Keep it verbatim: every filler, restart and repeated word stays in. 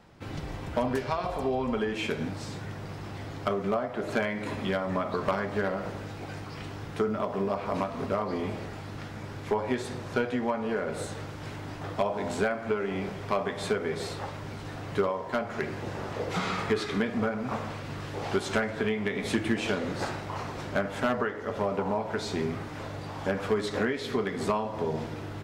On behalf of all Malaysians, I would like to thank Yang Amat Berbahagia Tun Abdullah Ahmad Badawi for his thirty-one years of exemplary public service to our country, his commitment to strengthening the institutions and fabric of our democracy, and for his graceful example